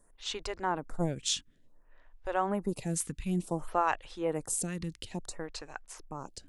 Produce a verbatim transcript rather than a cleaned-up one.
She did not approach, but only because the painful thought he had excited kept her to that spot.